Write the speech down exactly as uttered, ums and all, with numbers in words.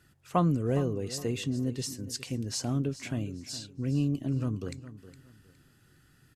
From the railway station in the distance came the sound of trains, ringing and rumbling.